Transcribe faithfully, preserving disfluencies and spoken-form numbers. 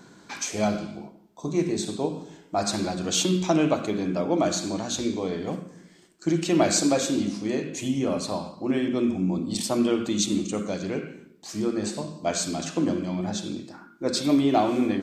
죄악이고 거기에 대해서도 마찬가지로 심판을 받게 된다고 말씀을 하신 거예요. 그렇게 말씀하신 이후에 뒤이어서 오늘 읽은 본문 이십삼 절부터 이십육 절까지를 부연해서 말씀하시고 명령을 하십니다. 그러니까 지금 이 나오는 내용